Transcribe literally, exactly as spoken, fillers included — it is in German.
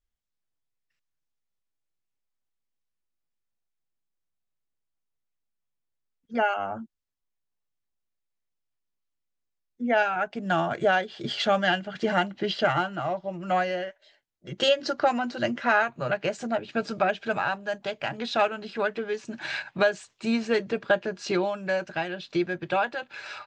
Ja. Ja, genau. Ja, ich ich schaue mir einfach die Handbücher an, auch um neue Ideen zu kommen zu den Karten. Oder gestern habe ich mir zum Beispiel am Abend ein Deck angeschaut und ich wollte wissen, was diese Interpretation der drei der Stäbe bedeutet.